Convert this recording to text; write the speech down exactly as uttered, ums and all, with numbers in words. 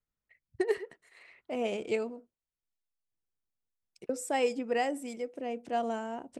É, eu, eu saí de Brasília para ir para lá,